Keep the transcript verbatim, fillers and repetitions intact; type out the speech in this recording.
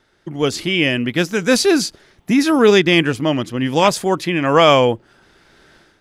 was he in? Because this is these are really dangerous moments when you've lost fourteen in a row.